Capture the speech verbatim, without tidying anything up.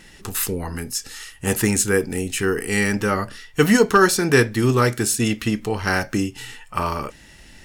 performance and things of that nature. And uh, if you're a person that do like to see people happy, uh,